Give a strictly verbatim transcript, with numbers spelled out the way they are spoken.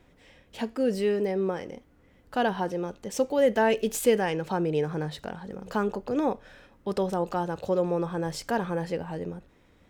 ひゃくじゅうねんまえねから始まって、そこで第一世代のファミリーの話から始まる。韓国のお父さんお母さん子供の話から話が始まって、